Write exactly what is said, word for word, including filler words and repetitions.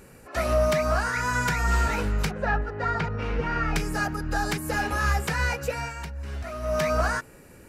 Запутала меня и запуталась сама. Зачем?